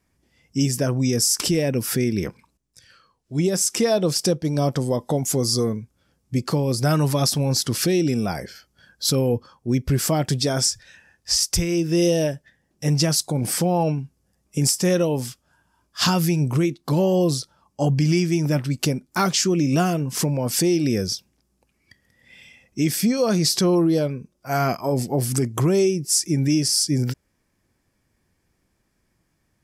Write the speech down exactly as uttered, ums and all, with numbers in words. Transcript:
is that we are scared of failure. We are scared of stepping out of our comfort zone because none of us wants to fail in life. So we prefer to just stay there and just conform instead of having great goals or believing that we can actually learn from our failures. If you are a historian uh, of, of the greats in this, in